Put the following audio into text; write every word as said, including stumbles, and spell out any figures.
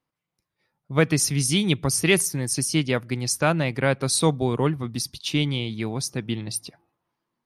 В этой связи непосредственные соседи Афганистана играют особую роль в обеспечении его стабильности.